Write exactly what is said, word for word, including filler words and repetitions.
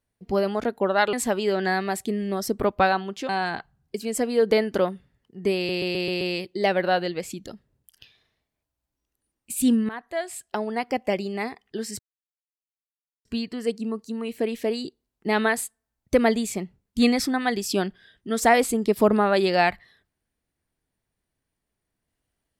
podemos recordarlo. Es bien sabido, nada más que no se propaga mucho. Uh, es bien sabido dentro de la verdad del besito. Si matas a una Katarina, los espíritus de Kimo Kimo y Feri Feri nada más te maldicen. Tienes una maldición. No sabes en qué forma va a llegar.